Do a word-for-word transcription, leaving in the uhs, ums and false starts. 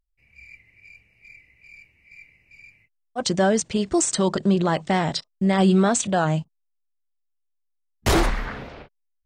What do those people talk at me like that? Now you must die.